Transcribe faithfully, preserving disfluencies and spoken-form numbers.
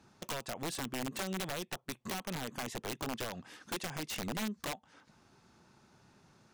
一個集會上邊，將一位特別嘉賓係介紹俾公眾，佢就係前英國